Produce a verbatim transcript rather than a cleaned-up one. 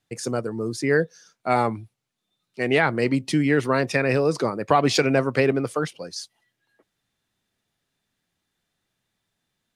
make some other moves here. Um, and yeah, maybe two years Ryan Tannehill is gone. They probably should have never paid him in the first place.